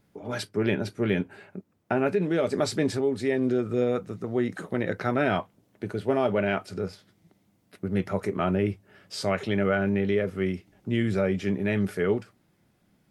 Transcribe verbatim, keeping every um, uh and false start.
Oh, that's brilliant. That's brilliant. And I didn't realise it must have been towards the end of the, the, the week when it had come out, because when I went out to the with me pocket money, cycling around nearly every newsagent in Enfield,